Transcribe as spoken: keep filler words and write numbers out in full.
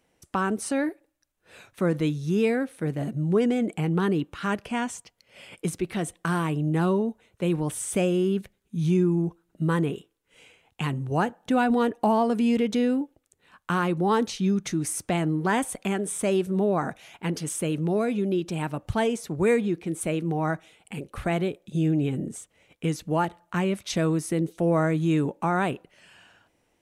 sponsor for the Year for the Women and Money podcast is because I know they will save you money. And what do I want all of you to do? I want you to spend less and save more. And to save more, you need to have a place where you can save more. And credit unions is what I have chosen for you. All right.